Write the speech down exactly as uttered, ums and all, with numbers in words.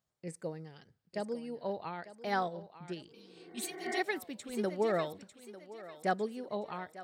is going on. W O R L D. You see the difference between the world, W O R